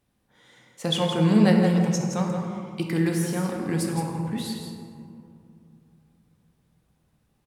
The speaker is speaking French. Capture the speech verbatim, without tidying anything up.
Sachant que mon avenir est incertain et que le sien le sera encore plus.